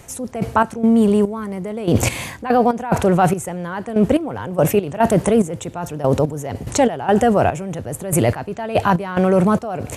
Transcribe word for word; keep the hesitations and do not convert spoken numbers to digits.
sute patru milioane de lei. Dacă contractul va fi semnat, în primul an vor fi livrate treizeci și patru de autobuze. Celelalte vor ajunge pe străzile capitalei abia anul următor.